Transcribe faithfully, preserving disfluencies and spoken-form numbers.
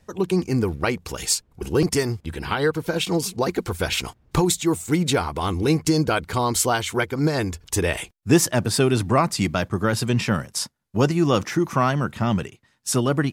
Start looking in the right place. With LinkedIn, you can hire professionals like a professional. Post your free job on linkedin dot com slash recommend today. This episode is brought to you by Progressive Insurance. Whether you love true crime or comedy, celebrity